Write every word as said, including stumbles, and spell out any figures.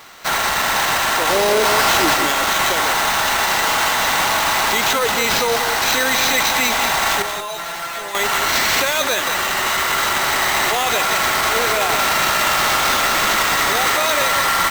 The whole shoot, man. Check it. Detroit Diesel, Series sixty, twelve point seven. Love it. Look at that.